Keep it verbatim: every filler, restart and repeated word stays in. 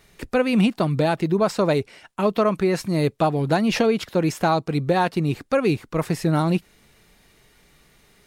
K prvým hitom Beaty Dubasovej autorom piesne je Pavol Danišovič, ktorý stál pri Beatiných prvých profesionálnych